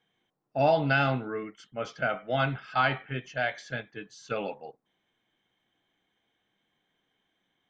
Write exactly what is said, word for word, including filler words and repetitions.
All noun roots must have one high-pitch accented syllable.